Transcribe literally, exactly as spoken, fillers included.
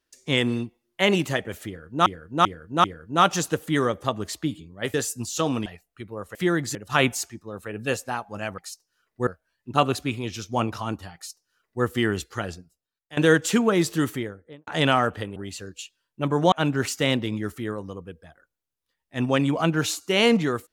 in any type of fear, not fear, not fear, not fear, not just the fear of public speaking, right? This in so many people are afraid of fear, afraid of heights, people are afraid of this, that, whatever. Where in public speaking is just one context where fear is present. And there are two ways through fear, in, in our opinion, research. Number one, understanding your fear a little bit better. And when you understand your